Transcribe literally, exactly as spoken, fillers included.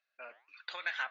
เอ่อโทษนะครับ